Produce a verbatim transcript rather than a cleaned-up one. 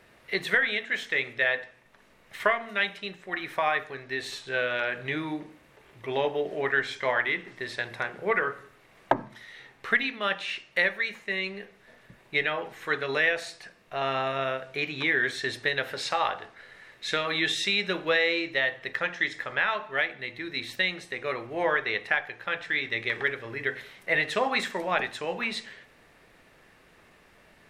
It's very interesting that from nineteen forty-five, when this uh, new global order started, this end-time order, pretty much everything, you know, for the last uh, eighty years has been a facade. So you see the way that the countries come out, right, and they do these things, they go to war, they attack a country, they get rid of a leader, and it's always for what? It's always